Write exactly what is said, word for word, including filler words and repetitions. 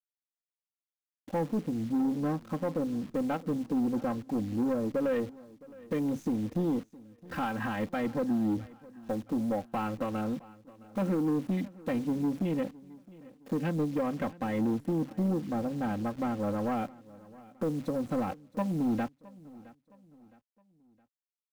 พอพูดถึงยูงนะเขาก็เป็นเป็นนักดนตรีประจำกลุ่มด้วยก็เลยเป็นสิ่งที่ขาดหายไปพอดีของกลุ่มหมอกฟางตอนนั้นก็คือลูฟี่แต่จริงลูฟี่เนี่ยคือถ้านึกย้อนกลับไปลูฟี่พูดมาตั้งนานมากๆแล้วนะว่าเป็นโจรสลัดต้องมีนัก